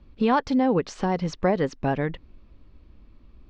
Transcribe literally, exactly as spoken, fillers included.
He ought to know which side his bread is buttered.